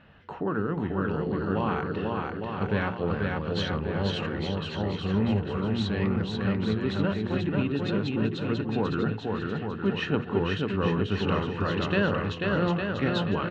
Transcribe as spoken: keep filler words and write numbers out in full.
Quarter, we heard a lot, lot, lot of Apple and Apple on Wall Street. Paul Zoom was saying that the company was not going to meet its estimates for the quarter, which of course drove the stock price down. Well, guess what?